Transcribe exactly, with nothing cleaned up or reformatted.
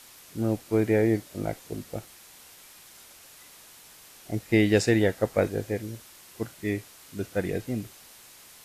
No podría vivir con la culpa, aunque ella sería capaz de hacerlo, porque lo estaría haciendo.